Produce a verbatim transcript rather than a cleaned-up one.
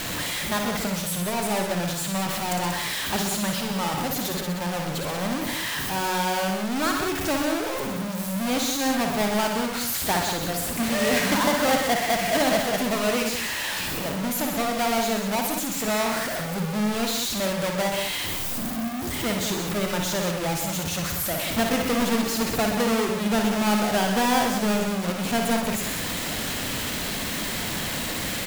Napriek tomu, že som bola zaobená, že som mala frajera a že som aj chvíľu mala pocit, že to by mohol byť on. Uh, napriek tomu z dnešného pohľadu staršej perspektívy, ako ty hovoríš, by som povedala, že v dvadsiatich troch v dnešnej dobe neviem, či úplne má človek jasno, že čo chce. Napriek tomu, že svojich partnerov bývalých mám rada, z mňa vychádzam, tak